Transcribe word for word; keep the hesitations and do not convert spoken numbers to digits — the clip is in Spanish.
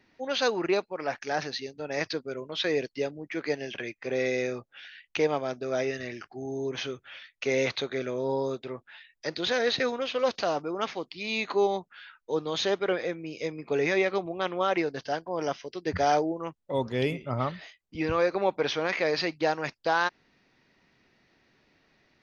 Uno se aburría por las clases, siendo honesto, pero uno se divertía mucho que en el recreo, que mamando gallo en el curso, que esto, que lo otro. Entonces a veces uno solo hasta ve una fotico, o no sé, pero en mi, en mi colegio había como un anuario donde estaban con las fotos de cada uno, Ok, y, ajá. y uno ve como personas que a veces ya no están,